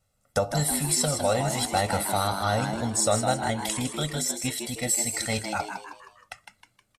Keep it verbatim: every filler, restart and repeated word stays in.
Doppelfüßer rollen sich bei Gefahr ein und sondern ein klebriges, giftiges Sekret ab.